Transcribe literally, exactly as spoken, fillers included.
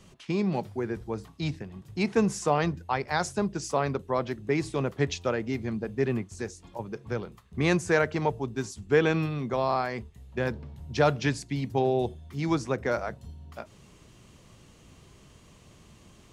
came up with it was Ethan. Ethan signed, I asked him to sign the project based on a pitch that I gave him that didn't exist of the villain. Me and Sarah came up with this villain guy that judges people. He was like a, a